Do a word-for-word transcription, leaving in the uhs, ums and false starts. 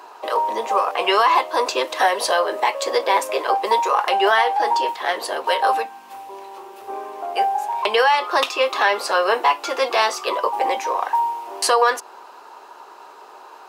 and opened the drawer. I knew I had plenty of time, so I went back to the desk and opened the drawer. I knew I had plenty of time, so I went over... Oops. I knew I had plenty of time, so I went back to the desk and opened the drawer. So once